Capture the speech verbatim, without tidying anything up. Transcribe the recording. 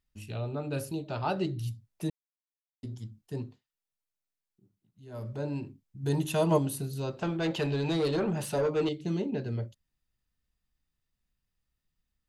Yalandan dersini iptal. Hadi gittin gittin. Ya ben beni çağırmamışsınız zaten. Ben kendiliğinden geliyorum. Hesaba beni eklemeyin ne demek?